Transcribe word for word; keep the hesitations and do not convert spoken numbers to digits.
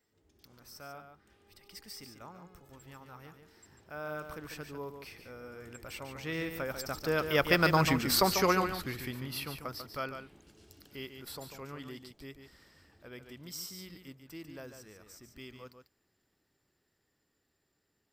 On a ça. Putain, qu'est-ce que c'est lent pour revenir en arrière. Euh, après le Shadowhawk, euh, il n'a pas changé. Firestarter. Et après, maintenant, j'ai eu le Centurion parce que j'ai fait une mission principale. Et le Centurion, il est équipé avec des missiles et des lasers. C'est Behemoth.